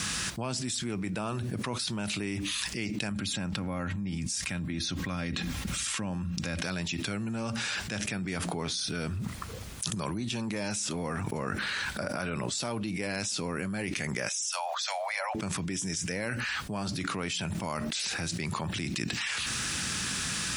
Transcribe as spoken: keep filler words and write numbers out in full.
Once this will be done, approximately eight to ten percent of our needs can be supplied from that L N G terminal. That can be, of course, uh, Norwegian gas or, or uh, I don't know, Saudi gas or American gas. So, so we are open for business there once the Croatian part has been completed.